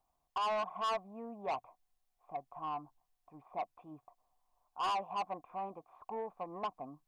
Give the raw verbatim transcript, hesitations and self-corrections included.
"I'll have you yet," said Tom, through set teeth. "I haven't trained at school for nothing."